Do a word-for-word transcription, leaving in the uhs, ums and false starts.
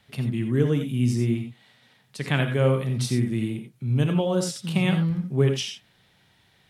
It can be really easy to kind of go into the minimalist camp, mm-hmm. which